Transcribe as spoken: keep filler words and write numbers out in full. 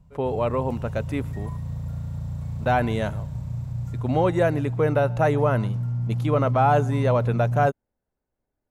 wa Roho Mtakatifu ndani yao. Siku moja nilikwenda Taiwan nikiwa na baadhi ya watendakazi